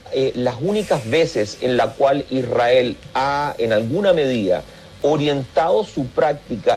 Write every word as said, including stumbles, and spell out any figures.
Eh, las únicas veces en la cual Israel ha, en alguna medida, orientado su práctica